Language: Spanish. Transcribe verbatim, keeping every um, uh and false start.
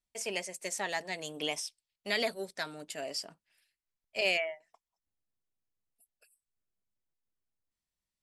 si les estés hablando en inglés. No les gusta mucho eso. Eh,